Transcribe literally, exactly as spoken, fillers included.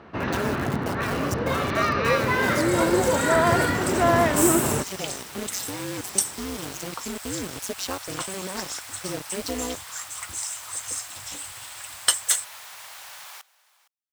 Experience the ease and convenience of shopping online. The original